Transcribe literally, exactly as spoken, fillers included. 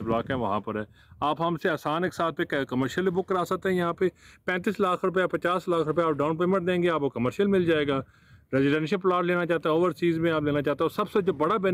Block है वहाँ पर है। आप हमसे आसान एक साथ पे कमर्शियल बुक करा सकते हैं। यहाँ पे पैंतीस लाख रुपए पचास लाख रुपए आप डाउन पेमेंट देंगे, आपको कमर्शियल मिल जाएगा। रेजिडेंशियल प्लॉट लेना चाहते हैं, ओवरसीज़ में आप लेना चाहते हो, सबसे जो बड़ा